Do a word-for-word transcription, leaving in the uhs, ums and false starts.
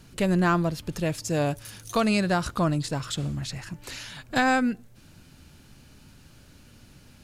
Bekende naam wat het betreft uh, Koninginnedag, Koningsdag, zullen we maar zeggen. Um,